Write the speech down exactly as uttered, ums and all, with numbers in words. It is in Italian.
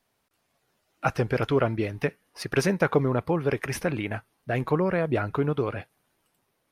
A temperatura ambiente si presenta come una polvere cristallina, da incolore a bianco inodore.